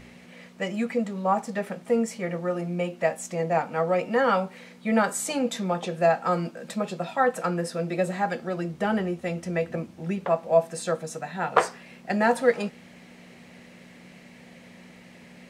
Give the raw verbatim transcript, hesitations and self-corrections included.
that you can do lots of different things here to really make that stand out. Now right now, you're not seeing too much of that on, too much of the hearts on this one because I haven't really done anything to make them leap up off the surface of the house. And that's where ink